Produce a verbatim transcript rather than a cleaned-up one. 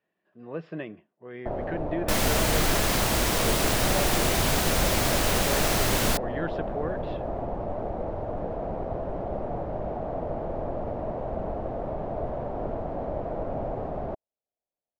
and listening. We, we couldn't do this for your support.